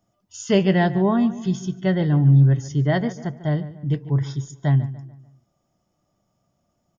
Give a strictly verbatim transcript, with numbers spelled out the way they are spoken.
Se graduó en Física de la Universidad Estatal de Kirguistán.